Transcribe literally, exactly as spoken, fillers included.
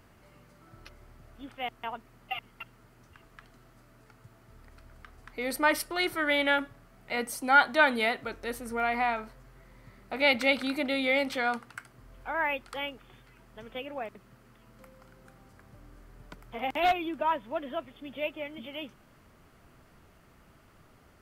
You failed. Here's my Spleef arena. It's not done yet, but this is what I have. Okay, Jake, you can do your intro. Alright, thanks. Let me take it away. Hey, you guys, what is up? It's me, Jake, and today